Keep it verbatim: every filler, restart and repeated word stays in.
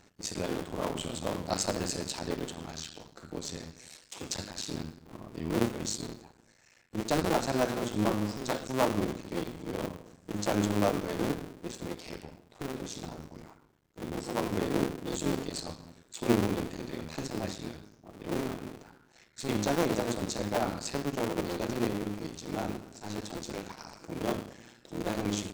이스라엘로 돌아오셔서 나사렛에 자리를 정하시고 그곳에 정착하시는 어, 내용을 보였습니다. 일 장도 마찬가지로 전반부 후반부 이렇게 되어 있고요. 일 장 전반부에는 예수님의 계보, 토요롯이 나오고요. 그리고 후반부에는 예수님께서 성령으로 되어 탄생하시는 어, 내용이 나옵니다. 그래서 일 장과 이 장 전체가 세부적으로 네 가지 내용이 되어 있지만 사실 전체를 다 보면 동일한 형식으로